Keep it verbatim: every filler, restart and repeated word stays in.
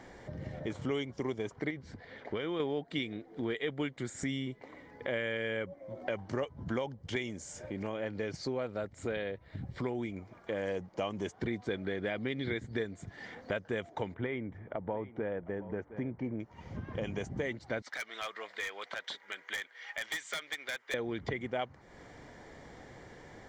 is flowing through the streets. When we're walking, we're able to see uh, a bro- blocked drains, you know, and the sewer that's uh, flowing uh, down the streets. And uh, there are many residents that have complained about uh, the, the stinking and the stench that's coming out of the water treatment plant. And this is something that uh, will take it up